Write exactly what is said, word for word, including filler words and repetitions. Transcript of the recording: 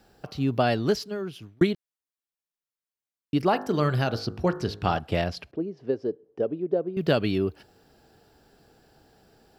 To you by listeners, readers. If you'd like to learn how to support this podcast, please visit w w w